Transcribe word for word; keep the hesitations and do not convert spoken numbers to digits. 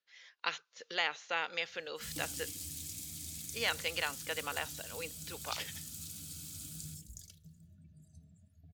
att läsa med förnuft, att egentligen granska det man läser och inte tro på allt.